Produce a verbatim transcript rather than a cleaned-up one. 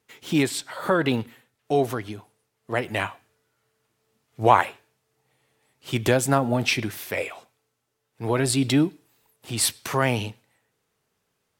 He is hurting over you right now. Why? He does not want you to fail. And what does he do? He's praying